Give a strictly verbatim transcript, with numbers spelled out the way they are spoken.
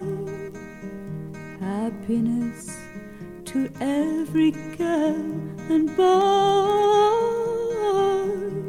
Happiness to every girl and boy.